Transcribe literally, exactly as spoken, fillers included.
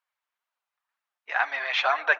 يا عم ماشي، عندك